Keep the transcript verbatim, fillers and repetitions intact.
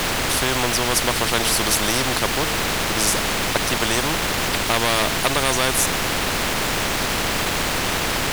Filmen und sowas macht wahrscheinlich so das Leben kaputt, dieses aktive Leben. Aber andererseits